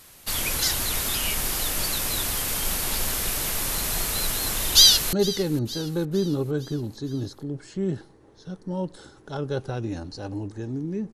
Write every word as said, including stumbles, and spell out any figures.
ამერიკელი მწერლები ნორვეგიულ წიგნის კლუბში საკმაოდ კარგად არიან წარმოდგენილი.